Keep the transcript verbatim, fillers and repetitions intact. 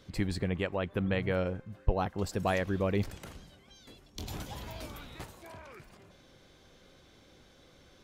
YouTube is gonna get like the mega blacklisted by everybody.